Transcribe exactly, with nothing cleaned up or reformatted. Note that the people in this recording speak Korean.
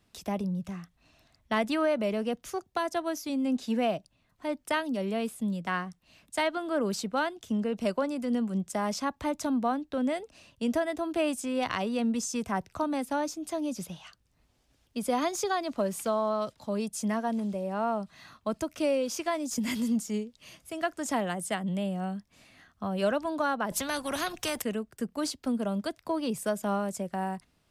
기다립니다. 라디오의 매력에 푹 빠져볼 수 있는 기회 활짝 열려 있습니다. 짧은 글 오십 원, 긴 글 백 원이 드는 문자 샵 팔천 번 또는 인터넷 홈페이지 아이엠비씨 닷컴에서 신청해 주세요. 이제 한 시간이 벌써 거의 지나갔는데요. 어떻게 시간이 지났는지 생각도 잘 나지 않네요. 어, 여러분과 마지막으로 함께 들, 듣고 싶은 그런 끝곡이 있어서 제가